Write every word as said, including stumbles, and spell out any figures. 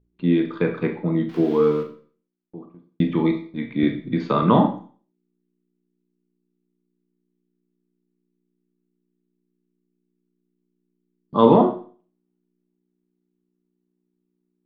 qui est très très connu pour, euh, pour tout ce qui est touristique et, et ça, non? Ah bon?